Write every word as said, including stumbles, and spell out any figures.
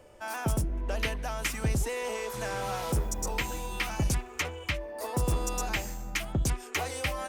Don't you dance, you ain't safe now. Oh, I, oh, I. Why you wanna